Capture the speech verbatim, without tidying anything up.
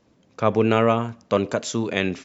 Carbonara, Tonkatsu and